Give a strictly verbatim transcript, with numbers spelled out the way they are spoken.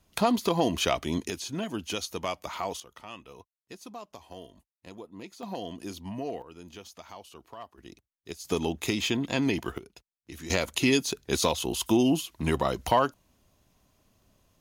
Comes to home shopping, it's never just about the house or condo. It's about the home. And what makes a home is more than just the house or property. It's the location and neighborhood. If you have kids, it's also schools, nearby parks,